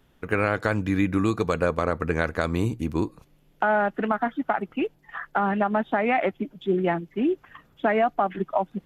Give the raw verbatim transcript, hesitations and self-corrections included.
Perkenalkan diri dulu kepada para pendengar kami, Ibu. Uh, terima kasih Pak Riki. Uh, nama saya Eti Julianti. Saya Public Officer